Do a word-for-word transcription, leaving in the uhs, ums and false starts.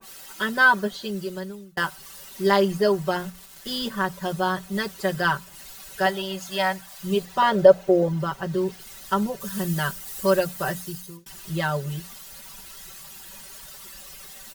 ꯑꯅꯥꯕꯁꯤꯡꯒꯤ ꯃꯅꯨꯡꯗ ꯂꯥꯏꯖꯧꯕ, ꯏ ꯍꯥꯊꯕ ꯅꯠꯇ꯭ꯔꯒ ꯀꯂꯦꯖꯤꯌꯥꯟ ꯃꯤꯠꯄꯥꯟꯗ ꯄꯣꯝꯕ ꯑꯗꯨ ꯑꯃꯨꯛ ꯍꯟꯅ ꯊꯣꯔꯛꯄ ꯑꯁꯤꯁꯨ ꯌꯥꯎꯏ꯫